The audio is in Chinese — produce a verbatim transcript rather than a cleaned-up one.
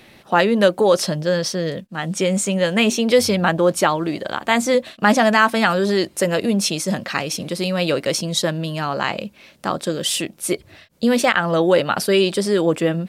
怀孕的过程真的是蛮艰辛的，内心就其实蛮多焦虑的啦，但是蛮想跟大家分享，就是整个孕期是很开心，就是因为有一个新生命要来到这个世界。因为现在 on the way 嘛，所以就是我觉得